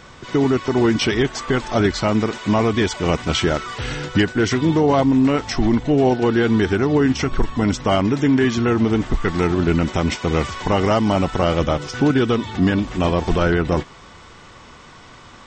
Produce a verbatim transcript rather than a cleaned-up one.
Döwletler boýunça ekspert Aleksandr Narodeski gatnaşýar. Gepleşigiň dowamyny çugunky gowgolayan mesele boýunça Türkmenistanly dinleýijilerimiziň pikirleri bilen tanışdyrar. Programmany Pragada studiýadan men Nazar Hudaýberdi.